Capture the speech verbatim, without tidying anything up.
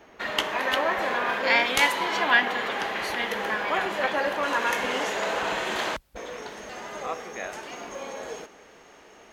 Uh, yes, she wants to persuade the camera. What is your telephone number, please?